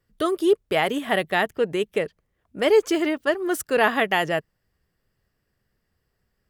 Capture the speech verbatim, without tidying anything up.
تم کی پیاری حرکات کو دیکھ کر میرے چہرے پر مسکراہٹ آ جاتی